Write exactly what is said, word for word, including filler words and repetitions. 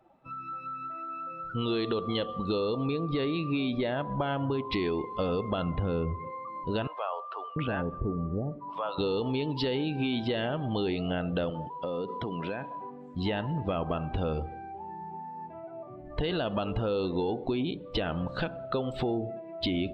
Người đột nhập gỡ miếng giấy ghi giá ba mươi triệu ở bàn thờ, gắn vào thùng rác thùng rác và gỡ miếng giấy ghi giá mười nghìn đồng ở thùng rác, dán vào bàn thờ. Thế là bàn thờ gỗ quý chạm khắc công phu, chỉ